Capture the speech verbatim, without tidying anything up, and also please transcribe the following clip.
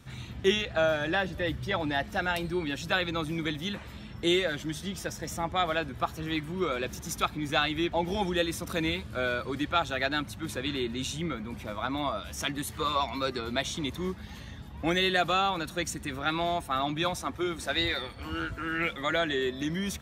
Et euh, là j'étais avec Pierre, on est à Tamarindo, on vient juste d'arriver dans une nouvelle ville. Et euh, je me suis dit que ça serait sympa voilà, de partager avec vous euh, la petite histoire qui nous est arrivée. En gros on voulait aller s'entraîner, euh, au départ j'ai regardé un petit peu vous savez les, les gyms, donc euh, vraiment euh, salle de sport en mode euh, machine et tout. On est allé là-bas, on a trouvé que c'était vraiment, enfin ambiance un peu, vous savez, euh, euh, voilà les, les muscles,